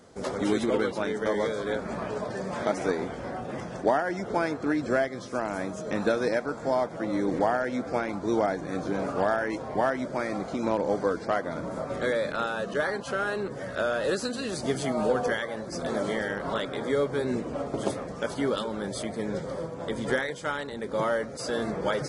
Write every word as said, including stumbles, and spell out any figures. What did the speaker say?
You, you would have been playing Starbucks? Good, yeah. I see. Why are you playing three Dragon Shrines, and does it ever clog for you? Why are you playing Blue Eyes Engine? Why are you, why are you playing the Kimoto over Trigon? Okay, uh, Dragon Shrine, uh, it essentially just gives you more dragons in the mirror. Like, if you open just a few elements, you can, if you Dragon Shrine into guard, send white